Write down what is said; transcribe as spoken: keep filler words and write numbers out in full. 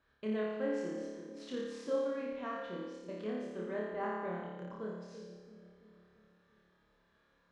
In their places stood silvery patches against the red background of the cliffs.